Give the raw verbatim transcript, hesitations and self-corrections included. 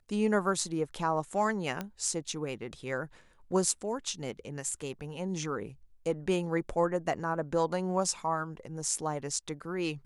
The University of California, situated here, was fortunate in escaping injury, it being reported that not a building was harmed in the slightest degree.